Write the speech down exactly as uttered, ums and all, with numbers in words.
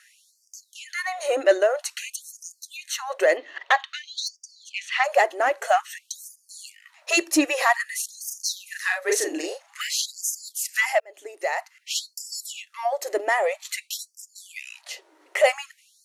Letting him alone to get with new children and his hang at nightclubs with Heap T V had an association with her recently where she says vehemently that she needs you all to the marriage to keep the marriage, claiming